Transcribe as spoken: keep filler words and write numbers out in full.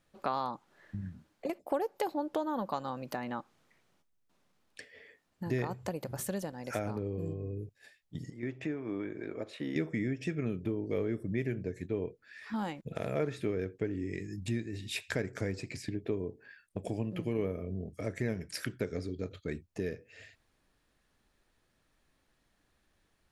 とか、うん。え、これって本当なのかなみたいな、なんかあっで、たりとかするじゃないですあか。うん。の、YouTube、私よく YouTube の動画をよく見るんだけど、はい。あある人はやっぱりじしっかり解析すると、ここのところうんうん。はもう明らかに作った画像だとか言って、